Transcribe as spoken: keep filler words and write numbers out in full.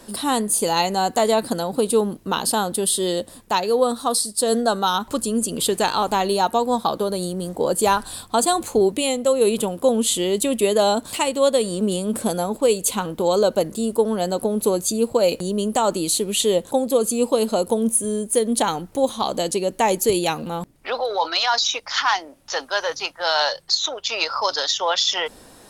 看起来呢，大家可能会就马上就是打一个问号，是真的吗？不仅仅是在澳大利亚，包括好多的移民国家，好像普遍都有一种共识，就觉得太多的移民可能会抢夺了本地工人的工作机会。移民到底是不是工作机会和工资增长不好的这个代罪羊呢？如果我们要去看整个的这个数据，或者说是